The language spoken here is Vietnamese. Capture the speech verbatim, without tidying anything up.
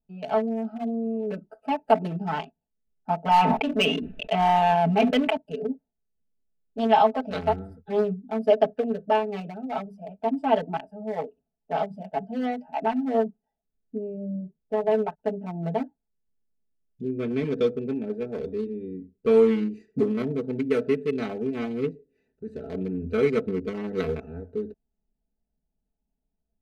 Thì ông hông được phép cầm điện thoại hoặc là thiết bị, à, máy tính các kiểu. Nên là ông có thể tránh Ừm. ừm, ông sẽ tập trung được ba ngày đó và ông sẽ tránh xa được mạng xã hội và ông sẽ cảm thấy thoải mái hơn, ừm, cho về mặt tinh thần nữa đó. Nhưng mà nếu mà tôi không có mạng xã hội đi thì tôi buồn lắm, tôi không biết giao tiếp thế nào với ai hết. Tôi sợ mình tới gặp người ta lạ lạ, tôi